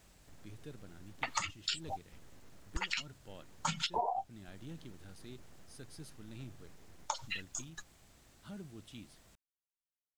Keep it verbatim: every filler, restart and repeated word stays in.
बेहतर बनाने की कोशिश में लगे रहे। बिल और पॉल सिर्फ अपने आइडिया की वजह से सक्सेसफुल नहीं हुए, बल्कि हर वो चीज़